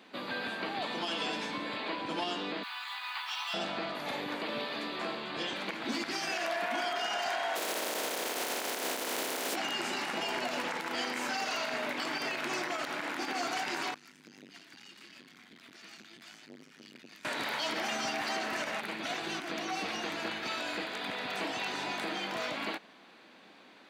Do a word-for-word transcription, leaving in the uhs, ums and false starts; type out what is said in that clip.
Come on, guys. Come on. Uh, yeah. We did it! We did it! twenty-six people inside of Mini Cooper. Come on, ladies and